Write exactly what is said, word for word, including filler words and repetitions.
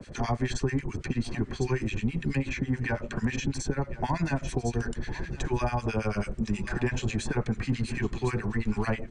Obviously, with P D Q employees, you need to make sure you've got permissions set up on that folder to allow the, the credentials you set up in P D Q deploy to read and write